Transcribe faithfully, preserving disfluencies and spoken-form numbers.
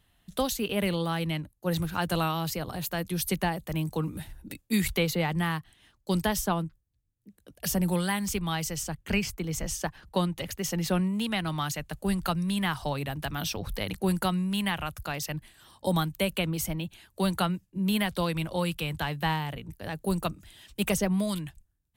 tosi erilainen, kun esimerkiksi ajatellaan aasialaista, että just sitä, että niin kuin yhteisöjä nämä, kun tässä on tässä niin kuin länsimaisessa, kristillisessä kontekstissa, niin se on nimenomaan se, että kuinka minä hoidan tämän suhteeni, kuinka minä ratkaisen oman tekemiseni, kuinka minä toimin oikein tai väärin, tai kuinka, mikä se mun